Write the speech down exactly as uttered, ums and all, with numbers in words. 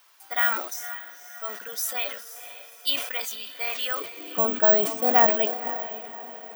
tramos con crucero y presbiterio con cabecera recta.